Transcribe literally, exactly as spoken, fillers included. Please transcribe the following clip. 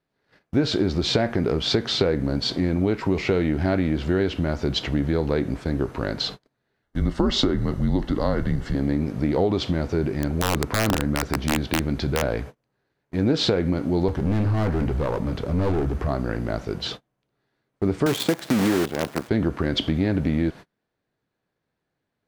This is the second of six segments in which we'll show you how to use various methods to reveal latent fingerprints. In the first segment, we looked at iodine fuming, the oldest method and one of the primary methods used even today. In this segment, we'll look at menhydrin development, another of the primary methods. For the first sixty years after fingerprints began to be used,